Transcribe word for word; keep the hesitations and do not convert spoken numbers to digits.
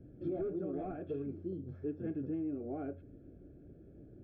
It's yeah, good to watch. The receipts. It's entertaining to watch.